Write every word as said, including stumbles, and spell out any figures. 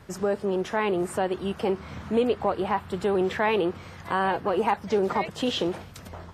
Working in training so that you can mimic what you have to do in training, uh, what you have to do in competition.